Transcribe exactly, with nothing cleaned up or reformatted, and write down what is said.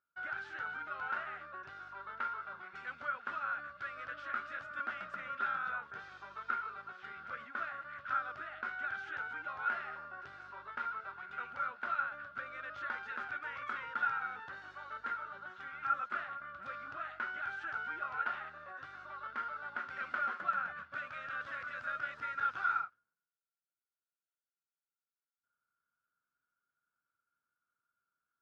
Got shit, we all that. This is for the people that we need. And worldwide, banging the track just to maintain live. This is for the people of the street. Where you at? Holla back. Got shit, we all that. This is for the people that we need. And worldwide, banging the track just to maintain live. This is for the people of the street. Holla back. Where you at? Got shit, we all that. This is for the people that we need. And worldwide, banging the track just to maintain our vibe.